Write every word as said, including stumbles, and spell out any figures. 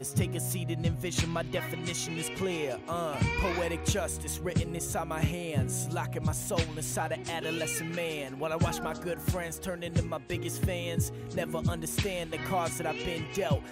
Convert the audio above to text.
Let's take a seat and envision, my definition is clear. Uh, poetic justice written inside my hands, locking my soul inside an adolescent man. When I watch my good friends turn into my biggest fans, never understand the cards that I've been dealt.